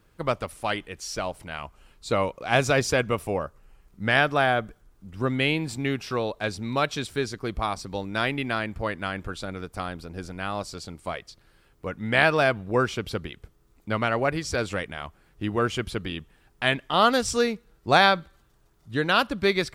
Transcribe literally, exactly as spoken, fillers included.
about the fight itself now. So, as I said before, Mad Lab remains neutral as much as physically possible ninety-nine point nine percent of the times in his analysis and fights. But Mad Lab worships Khabib. No matter what he says right now, he worships Khabib. And honestly, Lab, you're not the biggest